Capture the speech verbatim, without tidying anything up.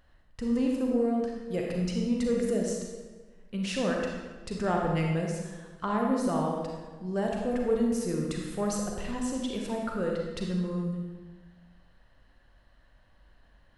To leave the world, yet continue to exist. In short, to drop enigmas, I resolved, let what would ensue, to force a passage, if I could, to the moon.